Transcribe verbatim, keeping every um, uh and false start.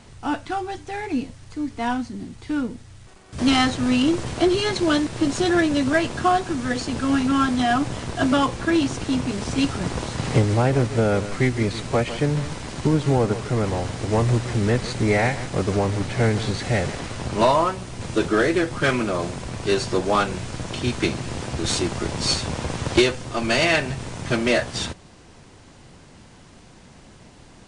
October thirtieth, two thousand two. Nazarene, and here's one considering the great controversy going on now about priests keeping secrets. In light of the previous question, who is more the criminal, the one who commits the act or the one who turns his head? Lon, the greater criminal is the one keeping the secrets. If a man commits